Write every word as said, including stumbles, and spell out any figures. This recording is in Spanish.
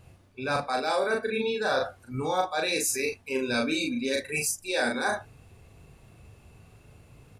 La palabra Trinidad no aparece en la Biblia cristiana